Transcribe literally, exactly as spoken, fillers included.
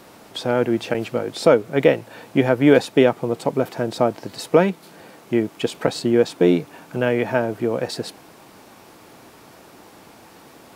So how do we change modes? So again, you have U S B up on the top left hand side of the display. You just press the U S B and now you have your S S